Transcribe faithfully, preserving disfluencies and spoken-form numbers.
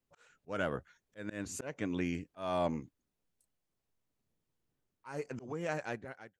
whatever. And then secondly, um, I the way I, I, I